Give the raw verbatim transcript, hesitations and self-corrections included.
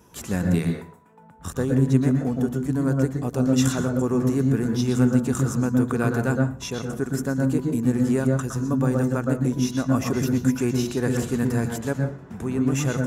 kilitlendi. Xitoy rejimi o'n to'rt navbatlik atalmış xalq qurultiyi birinchi yig'indagi xizmat doklatidan Sharq Turkistondagi energiya qazilma boyliqlarini echishni oshirishni kuchaytirish kerakligini ta'kidlab, bu yilmi Sharq